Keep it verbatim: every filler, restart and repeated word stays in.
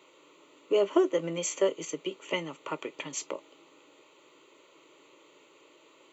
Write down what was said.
We have heard the Minister is a big fan of public transport.